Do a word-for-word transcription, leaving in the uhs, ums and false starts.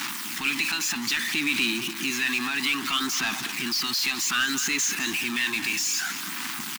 Political subjectivity is an emerging concept in social sciences and humanities.